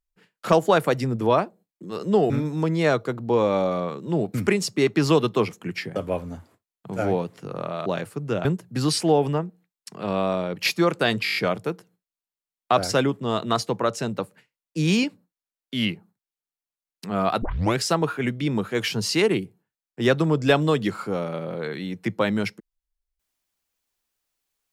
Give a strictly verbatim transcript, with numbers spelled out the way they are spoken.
Half-Life один и два. Ну, mm. мне как бы... Ну, mm. в принципе, эпизоды тоже включаю. Забавно. Вот. Half-Life, да. Безусловно. Четвертый Uncharted. Так. Абсолютно на сто процентов. И... И... Одна из моих самых любимых экшн-серий, я думаю, для многих, и ты поймешь,